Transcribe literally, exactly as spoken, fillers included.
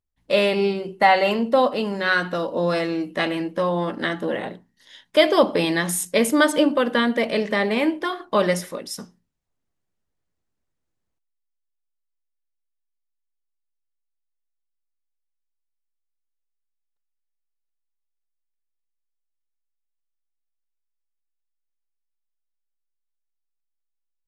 ¿El talento innato o el talento natural? ¿Qué tú opinas? ¿Es más importante el talento o el esfuerzo?